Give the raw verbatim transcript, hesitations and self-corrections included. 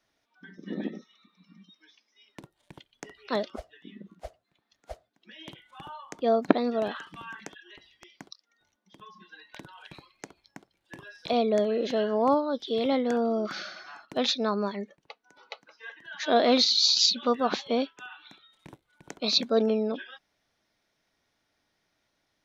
Allez. Yo, plein de voleurs. Et le, je vais voir, ok, là, le... Elle, c'est normal. Elle, c'est pas parfait. Et c'est pas nul, non.